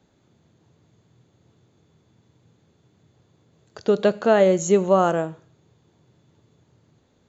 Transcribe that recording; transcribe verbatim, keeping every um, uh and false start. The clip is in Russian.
кто такая зевара